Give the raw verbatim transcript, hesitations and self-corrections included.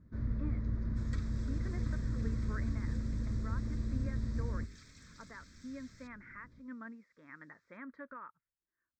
In, even if the police were inept and brought his B S story about he and Sam hatching a money scam and that Sam took off,